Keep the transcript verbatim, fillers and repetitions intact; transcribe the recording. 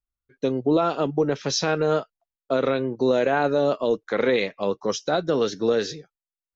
Rectangular amb una façana arrenglerada al carrer, al costat de l'església.